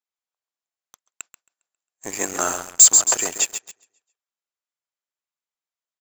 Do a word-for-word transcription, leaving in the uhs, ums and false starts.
вина смотреть